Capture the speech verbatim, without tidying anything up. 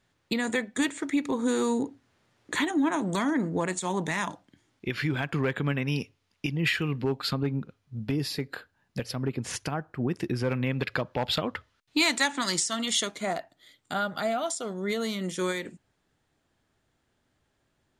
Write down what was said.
you know, they're good for people who kind of want to learn what it's all about. If you had to recommend any initial book, something basic that somebody can start with, is there a name that pops out? Yeah, definitely. Sonia Choquette. Um, I also really enjoyed